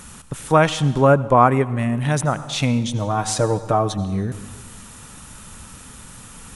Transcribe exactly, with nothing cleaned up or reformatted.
The flesh and blood body of man has not changed in the last several thousand years.